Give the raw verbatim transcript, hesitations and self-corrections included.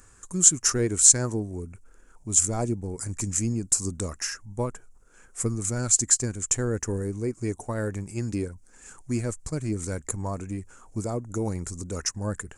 exclusive trade of sandalwood was valuable and convenient to the Dutch, but from the vast extent of territory lately acquired in India, we have plenty of that commodity without going to the Dutch market.